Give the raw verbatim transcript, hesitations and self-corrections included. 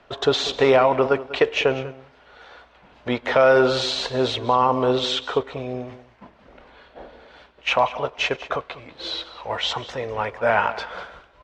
to stay out of the kitchen because his mom is cooking chocolate chip cookies or something like that.